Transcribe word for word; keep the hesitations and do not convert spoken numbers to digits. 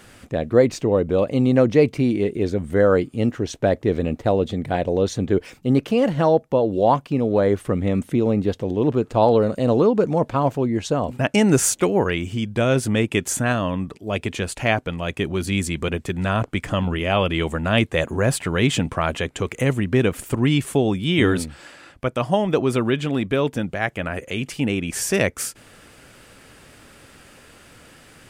Yeah, great story, Bill. And, you know, J T is a very introspective and intelligent guy to listen to. And you can't help but walking away from him feeling just a little bit taller and, and a little bit more powerful yourself. Now, in the story, he does make it sound like it just happened, like it was easy, but it did not become reality overnight. That restoration project took every bit of three full years. Mm. But the home that was originally built in back in eighteen eighty-six